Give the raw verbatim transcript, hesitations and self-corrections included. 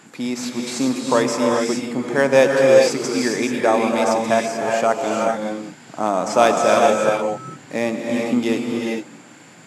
piece, which seems pricey, but you compare that to a sixty or eighty dollar Mesa tactical shotgun uh, side saddle, and you can get